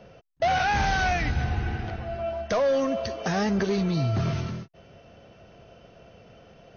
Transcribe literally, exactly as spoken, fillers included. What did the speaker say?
Don't angry me.